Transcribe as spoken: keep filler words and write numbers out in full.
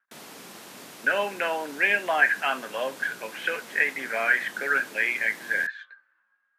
No known real-life analogues of such a device currently exist.